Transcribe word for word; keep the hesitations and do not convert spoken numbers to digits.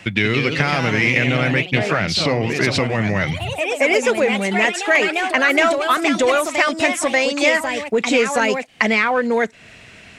to do, do the, the comedy, comedy, and then I make new friends. So it's, it's a win-win. It is a win-win. That's great. And I know I'm in Doylestown, Pennsylvania, which is like an hour north.